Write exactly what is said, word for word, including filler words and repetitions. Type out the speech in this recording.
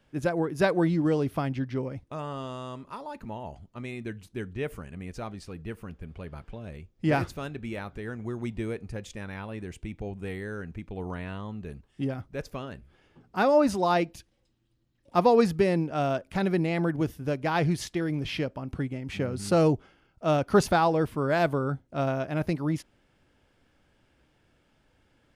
Is that where is that where you really find your joy? Um, I like them all. I mean, they're they're different. I mean, it's obviously different than play-by-play. Yeah. But it's fun to be out there, and where we do it in Touchdown Alley, there's people there and people around, and yeah, that's fun. I've always liked – I've always been uh, kind of enamored with the guy who's steering the ship on pregame shows. Mm-hmm. So uh, Chris Fowler forever, uh, and I think Reese –